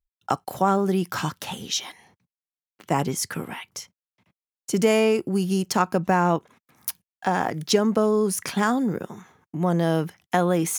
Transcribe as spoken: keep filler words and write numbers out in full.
a quality Caucasian. That is correct. Today, we talk about uh, Jumbo's Clown Room, one of L A's